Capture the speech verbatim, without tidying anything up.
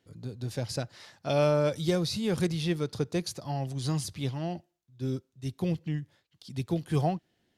de, de faire ça. Euh, il y a aussi rédiger votre texte en vous inspirant de, des contenus, des concurrents.